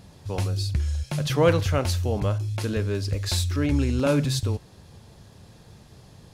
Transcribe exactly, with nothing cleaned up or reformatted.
transformers. A toroidal transformer delivers extremely low distortion